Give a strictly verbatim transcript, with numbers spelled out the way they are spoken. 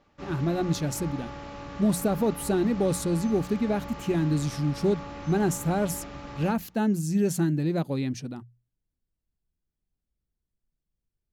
احمدم نشسته بودن. مصطفی تو صحنه بازسازی گفته که وقتی تیراندازی شروع شد من از ترس رفتم زیر صندلی و قایم شدم.